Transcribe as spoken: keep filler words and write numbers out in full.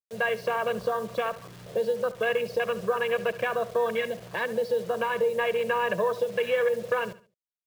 Day silence on top. This is the thirty-seventh running of the Californian, and this is the nineteen eighty-nine Horse of the Year in front.